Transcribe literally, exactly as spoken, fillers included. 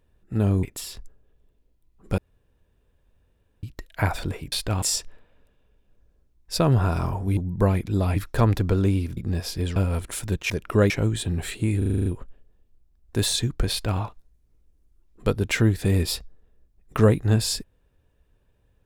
No, it's but athlete starts. Somehow we bright life come to believe greatness is reserved for the ch that great chosen few, the superstar. But the truth is, greatness